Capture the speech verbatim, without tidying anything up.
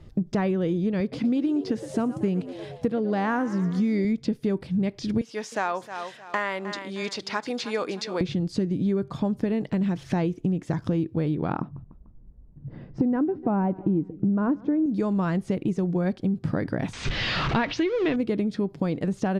daily, you know, committing to something that allows you to feel connected with yourself and you to tap into your intuition so that you are confident and have faith in exactly where you are. So number five is mastering your mindset is a work in progress. I actually remember getting to a point at the start of